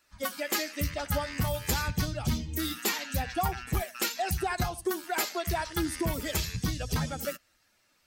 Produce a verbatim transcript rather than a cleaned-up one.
Get, get busy just one more time to the beat and you don't quit. It's that old school rap with that new school hit. See the pipe and